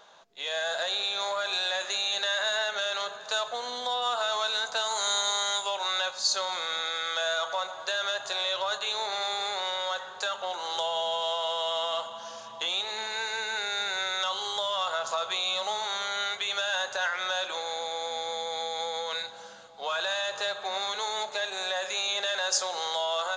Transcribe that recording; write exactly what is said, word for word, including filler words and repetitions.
يا أيها الذين آمنوا اتقوا الله ولتنظر نفس ما قدمت لغد واتقوا الله إن الله خبير بما تعملون ولا تكونوا كالذين نسوا الله